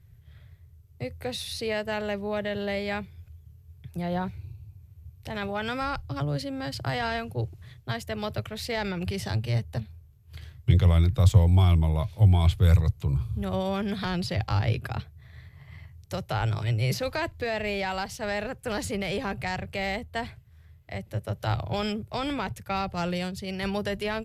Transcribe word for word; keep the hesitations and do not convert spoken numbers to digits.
ykkössiä tälle vuodelle ja, ja, ja tänä vuonna mä haluaisin myös ajaa jonkun naisten motocrossi M M-kisankin, että minkälainen taso on maailmalla omaas verrattuna? No onhan se aika. Tota noin, niin sukat pyörii jalassa verrattuna sinne ihan kärkeen, että, että tota, on, on matkaa paljon sinne, mutta ihan